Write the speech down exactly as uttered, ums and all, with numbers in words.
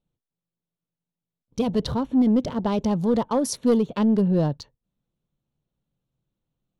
Der betroffene Mitarbeiter wurde ausführlich angehört.